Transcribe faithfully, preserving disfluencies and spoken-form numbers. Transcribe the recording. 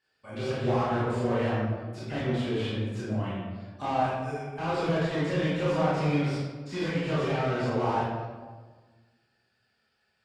And just like blocker before him. It's a penguin tradition. It's annoying. Uh, Alex Ovechkin, he kills a lot of teams. Seems like he kills the Islanders a lot.